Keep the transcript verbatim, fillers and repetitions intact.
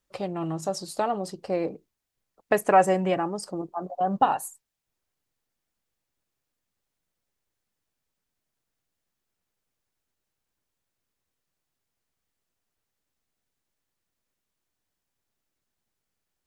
que no nos asustáramos y que pues trascendiéramos como también en paz.